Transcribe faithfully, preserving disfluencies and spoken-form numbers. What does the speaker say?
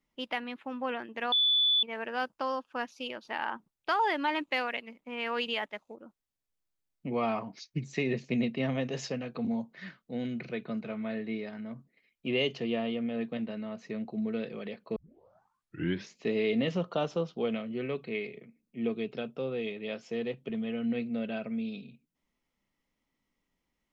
y también fue un bolondrón, y de verdad todo fue así, o sea, todo de mal en peor en, eh, hoy día, te juro. Wow, sí, definitivamente suena como un recontra mal día, ¿no? Y de hecho ya, ya me doy cuenta, ¿no? Ha sido un cúmulo de varias cosas. Este, en esos casos, bueno, yo lo que, lo que trato de, de hacer es primero no ignorar mi,